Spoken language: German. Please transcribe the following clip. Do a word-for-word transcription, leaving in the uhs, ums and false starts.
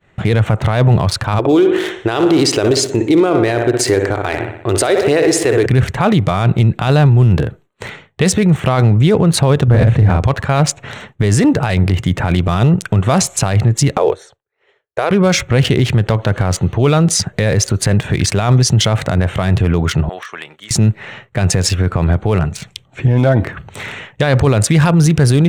Nach ihrer Vertreibung aus Kabul nahmen die Islamisten immer mehr Bezirke ein. Und seither ist der Begriff Taliban in aller Munde. Deswegen fragen wir uns heute bei F T H Podcast, wer sind eigentlich die Taliban und was zeichnet sie aus? Darüber spreche ich mit Doktor Carsten Polanz. Er ist Dozent für Islamwissenschaft an der Freien Theologischen Hochschule in Gießen. Ganz herzlich willkommen, Herr Polanz. Vielen Dank. Ja, Herr Polanz, wie haben Sie persönlich